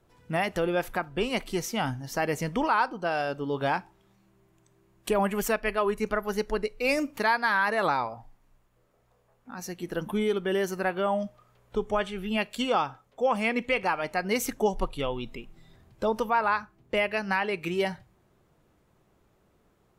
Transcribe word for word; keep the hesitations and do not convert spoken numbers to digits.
né? Então ele vai ficar bem aqui assim, ó, nessa áreazinha do lado da, do lugar, que é onde você vai pegar o item para você poder entrar na área lá, ó. Passa aqui tranquilo, beleza, dragão. Tu pode vir aqui, ó, correndo e pegar. Vai estar nesse corpo aqui, ó, o item. Então tu vai lá, pega na alegria.